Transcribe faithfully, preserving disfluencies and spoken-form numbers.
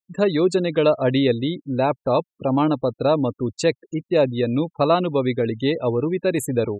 ವಿವಿಧ ಯೋಜನೆಗಳ ಅಡಿಯಲ್ಲಿ ಲ್ಯಾಪ್ಟಾಪ್, ಪ್ರಮಾಣಪತ್ರ ಮತ್ತು ಚೆಕ್ ಇತ್ಯಾದಿಯನ್ನು ಫಲಾನುಭವಿಗಳಿಗೆ ಅವರು ವಿತರಿಸಿದರು.